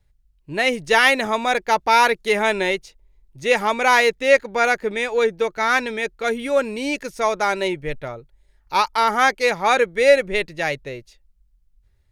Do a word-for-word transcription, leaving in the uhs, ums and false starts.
नहि जानि हमर कपार केहन अछि जे हमरा एतेक बरखमे ओहि दोकानमे कहियो नीक सौदा नहि भेटल आ अहाँकेँ हर बेर भेटि जाइत अछि।